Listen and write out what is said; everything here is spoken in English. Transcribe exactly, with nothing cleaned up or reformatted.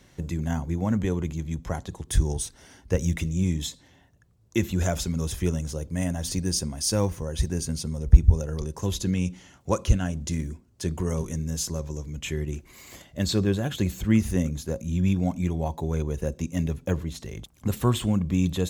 to do now. We want to be able to give you practical tools that you can use if you have some of those feelings like, man, I see this in myself, or I see this in some other people that are really close to me. What can I do to grow in this level of maturity? And so there's actually three things that we want you to walk away with at the end of every stage. The first one would be just